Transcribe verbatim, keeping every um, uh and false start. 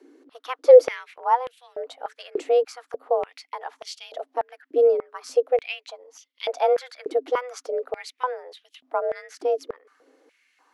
He kept himself well informed of the intrigues of the court and of the state of public opinion by secret agents, and entered into clandestine correspondence with prominent statesmen.